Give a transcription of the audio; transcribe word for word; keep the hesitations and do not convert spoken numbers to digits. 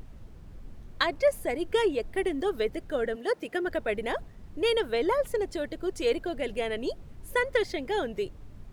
Address సరిగ్గా ఎక్కడుందో వెతుక్కోవడంలో తికమక పడినా, నేను వెళ్ళాల్సిన చోటుకు చేరుకోగలిగానని సంతోషంగా ఉంది.